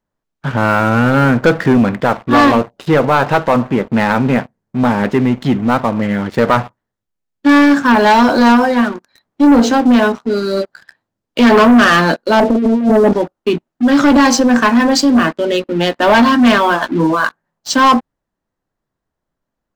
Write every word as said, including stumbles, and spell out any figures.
อาก็คือเหมือนกับใช่เราเราเทียบว่าถ้าตอนเปียกน้ำเนี่ยหมาจะมีกลิ่นมากกว่าแมวใช่เปล่าใช่ค่ะแล้วแล้วอย่างที่หนูชอบแมวคืออย่างน้องหมาเราจะเลี้ยงระบบปิดไม่ค่อยได้ใช่ไหมคะถ้าไม่ใช่หมาตัวเล็กอย่างเงี้ยแต่ว่าถ้าแมวอะหนูอะชอบ